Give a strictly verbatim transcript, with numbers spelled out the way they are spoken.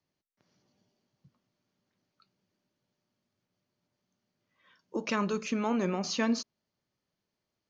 Aucun document ne mentionne son